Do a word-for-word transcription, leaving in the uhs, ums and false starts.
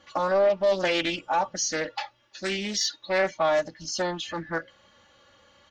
Honourable lady opposite, please clarify the concerns from her.